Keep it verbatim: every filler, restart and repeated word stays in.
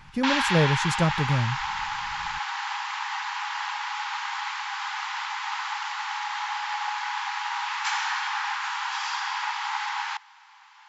A few minutes later, she stopped again.